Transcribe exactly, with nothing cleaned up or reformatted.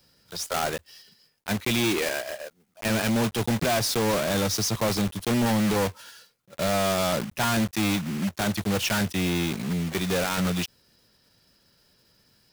strade. Anche lì eh, è, è molto complesso, è la stessa cosa in tutto il mondo. Uh, tanti, tanti commercianti grideranno